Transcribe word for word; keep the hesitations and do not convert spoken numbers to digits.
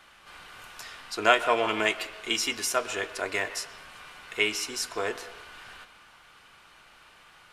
So now if I want to make A C the subject, I get A C squared